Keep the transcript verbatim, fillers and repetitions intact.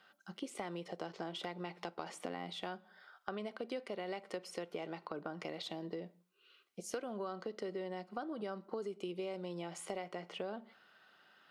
A kiszámíthatatlanság megtapasztalása, aminek a gyökere legtöbbször gyermekkorban keresendő. Egy szorongóan kötődőnek van ugyan pozitív élménye a szeretetről,